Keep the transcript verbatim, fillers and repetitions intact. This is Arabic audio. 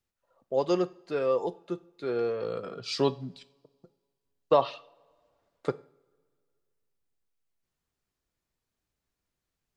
معضلة آه، قطة آه، شرود. صح. ف-